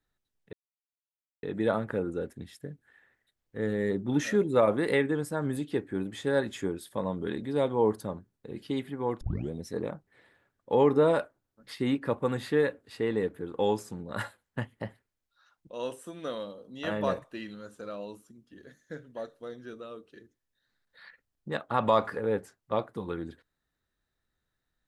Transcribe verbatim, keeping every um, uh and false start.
E, biri Ankara'da zaten işte. E, buluşuyoruz abi. Evde mesela müzik yapıyoruz. Bir şeyler içiyoruz falan böyle. Güzel bir ortam. E, keyifli bir ortam oluyor mesela. Orada şeyi kapanışı şeyle yapıyoruz. Olsun'la. Olsun ama niye Aynen. bak değil mesela olsun ki? Bak bence daha okey. Ya, ha bak evet. Bak da olabilir.